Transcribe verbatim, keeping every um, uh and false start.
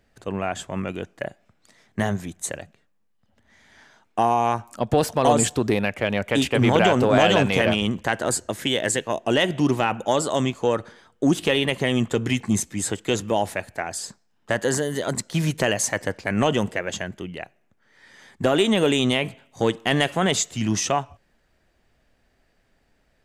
tanulás van mögötte. Nem viccelek. A, a Post Malone az, is tud énekelni a kecske vibrátó ellenére. Nagyon kemény. Tehát az, a, figyelj, ezek a, a legdurvább az, amikor úgy kell énekelni, mint a Britney Spears, hogy közben affektálsz. Tehát ez, ez kivitelezhetetlen. Nagyon kevesen tudják. De a lényeg a lényeg, hogy ennek van egy stílusa,